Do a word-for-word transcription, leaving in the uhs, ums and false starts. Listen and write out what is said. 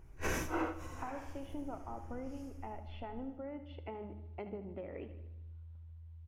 Power stations are operating at Shannonbridge and Edinderry.